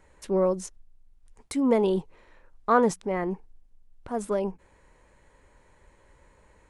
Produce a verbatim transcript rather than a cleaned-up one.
worlds. Too many. Honest man. Puzzling.